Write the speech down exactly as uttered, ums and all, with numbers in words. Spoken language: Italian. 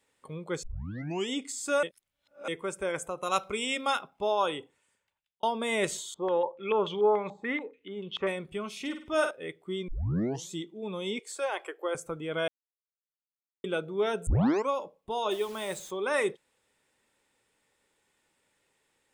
Comunque X, e questa era stata la prima. Poi ho messo lo Swansea in Championship e quindi uno X, anche questa direi la due a zero. Poi ho messo lei